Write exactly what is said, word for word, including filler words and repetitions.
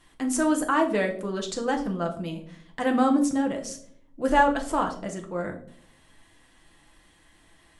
and so was I very foolish to let him love me, at a moment's notice, without a thought, as it were.